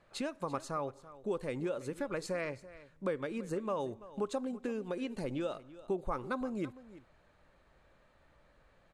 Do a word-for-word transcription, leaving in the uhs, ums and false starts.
trước và mặt sau của thẻ nhựa giấy phép lái xe, bảy máy in giấy màu, một trăm lẻ bốn máy in thẻ nhựa cùng khoảng năm mươi nghìn